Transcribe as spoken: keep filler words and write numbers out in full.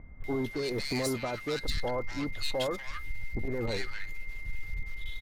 with a small budget for it for delivery.